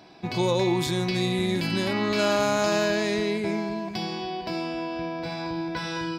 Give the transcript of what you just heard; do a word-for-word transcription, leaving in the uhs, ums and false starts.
Close in the evening light.